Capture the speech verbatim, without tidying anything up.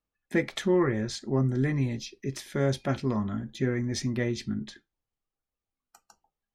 Victorious won the Lineage its first battle honour during this engagement.